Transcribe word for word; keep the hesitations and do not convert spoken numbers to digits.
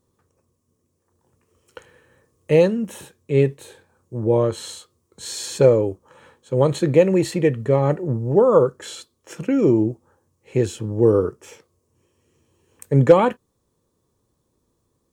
And it was so. So once again, we see that God works through His Word. And God